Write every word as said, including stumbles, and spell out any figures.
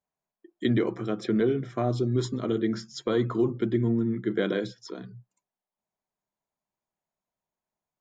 In der operationellen Phase müssen allerdings zwei Grundbedingungen gewährleistet sein.